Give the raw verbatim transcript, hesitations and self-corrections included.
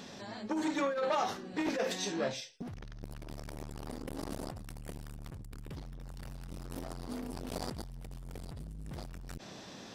Bu videoya bax, bir də fikirləş.